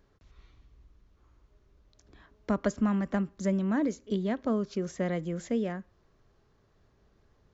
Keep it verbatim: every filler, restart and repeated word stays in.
папа с мамой там занимались и я получился родился я